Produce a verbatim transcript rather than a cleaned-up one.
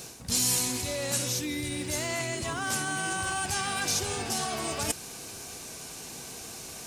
Держи меня.